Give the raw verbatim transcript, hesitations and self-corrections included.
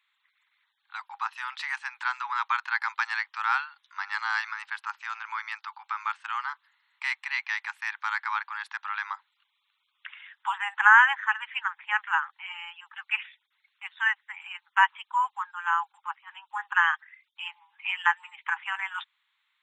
La ocupación sigue centrando buena parte de la campaña electoral. Mañana hay manifestación del movimiento Ocupa en Barcelona. ¿Qué cree que hay que hacer para acabar con este problema? Pues de entrada dejar de financiarla. Eh, yo creo que eso es, es básico cuando la ocupación encuentra en, en la administración, en los